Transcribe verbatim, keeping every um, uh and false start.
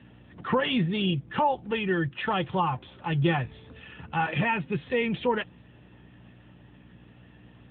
crazy cult leader Triclops, I guess, uh, has the same sort of